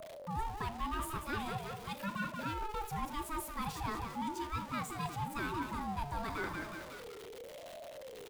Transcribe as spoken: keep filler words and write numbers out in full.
पण मला सजावं प्रेमच स्वतःचा स्पर्श जीवंत असल्याची जाणीव होऊन देतो मला.